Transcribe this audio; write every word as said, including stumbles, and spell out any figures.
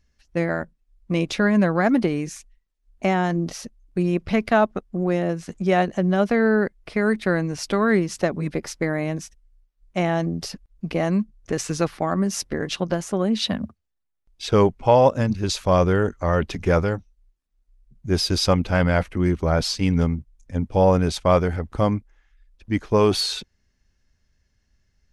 their nature and their remedies. And we pick up with yet another character in the stories that we've experienced. And again, this is a form of spiritual desolation. So Paul and his father are together. This is sometime after we've last seen them. And Paul and his father have come to be close